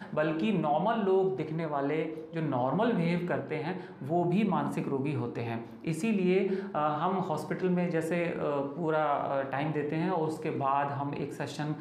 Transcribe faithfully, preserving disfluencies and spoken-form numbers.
बल्कि नॉर्मल लोग दिखने वाले जो नॉर्मल बिहेव करते हैं वो भी मानसिक रोगी होते हैं। इसीलिए हम हॉस्पिटल में जैसे पूरा टाइम देते हैं और उसके बाद हम एक सेशन